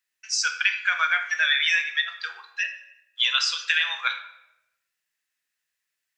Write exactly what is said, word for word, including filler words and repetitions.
se ofrezca a pagarle la bebida que menos te guste, y en azul tenemos gas.